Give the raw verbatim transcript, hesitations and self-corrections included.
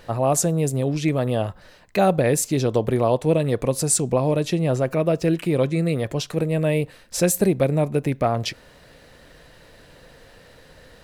A hlásenie zneužívania. ká bé es tiež odobrila otvorenie procesu blahorečenia zakladateľky rodiny nepoškvrnenej sestry Bernardety Pánči.